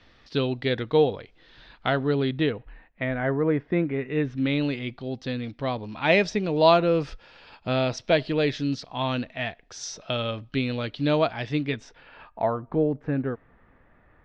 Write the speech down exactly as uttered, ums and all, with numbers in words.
still get a goalie. I really do. And I really think it is mainly a goaltending problem. I have seen a lot of uh, speculations on X of being like, you know what, I think it's our goaltender.